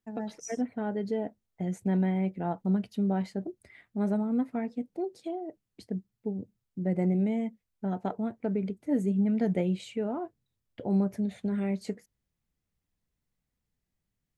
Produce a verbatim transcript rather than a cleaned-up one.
Bu Evet. sefer de sadece esnemek, rahatlamak için başladım. Ama zamanla fark ettim ki işte bu bedenimi rahatlatmakla birlikte zihnim de değişiyor. O matın üstüne her çık